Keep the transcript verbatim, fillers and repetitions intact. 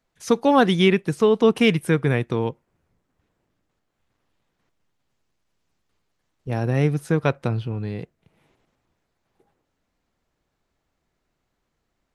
そこまで言えるって相当経理強くないと。いや、だいぶ強かったんでしょうね。